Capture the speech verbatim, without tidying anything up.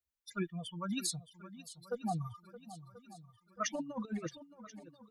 Стоит он освободиться, освободиться, стать монахом. Прошло много лет,